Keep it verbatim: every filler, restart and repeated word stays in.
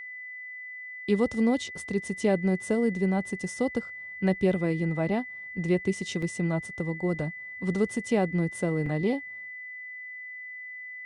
И вот в ночь с тридцати одной целой двенадцати сотых на первое января две тысячи восемнадцатого года в двадцати одной целой ноле